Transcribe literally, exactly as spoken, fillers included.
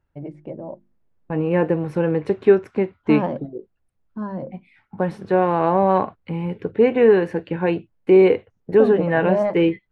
ですけど。いや、でもそれめっちゃ気をつけていはい。く。はい。え、わかりました。じゃあ、えっと、ペルー先入って、徐々に慣らしはい。ていっ